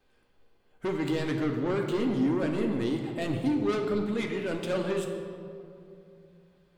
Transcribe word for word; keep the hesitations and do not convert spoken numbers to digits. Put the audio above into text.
who began a good work in you and in me, and he will complete it until his